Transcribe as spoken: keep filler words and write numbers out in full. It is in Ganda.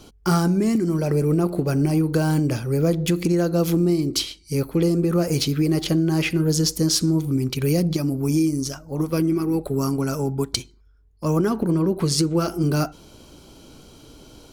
Amen no lwa lunaku bannayuganda lwe bajjukirira gavumenti ekulemberwa ekibiina kya National Resistance Movement lwe yajja mu buyinza oluvannyuma lw'okuwangula Obote. Olunaku luno lukuzibwa nga